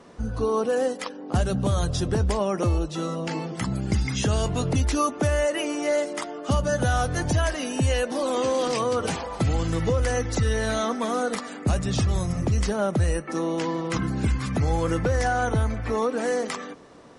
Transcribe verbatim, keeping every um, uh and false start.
করে আর বাঁচবে বড় জোর, সব কিছু পেরিয়ে হবে রাত ছাড়িয়ে ভোর। মন বলেছে আমার আজ সঙ্গী যাবে তোর, মরবে আরাম করে